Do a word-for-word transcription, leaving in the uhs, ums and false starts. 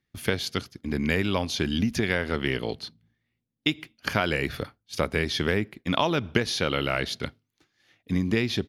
gevestigd in de Nederlandse literaire wereld. Ik ga leven staat deze week in alle bestsellerlijsten. En in deze